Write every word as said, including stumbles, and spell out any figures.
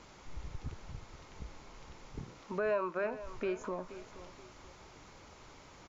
бмв песня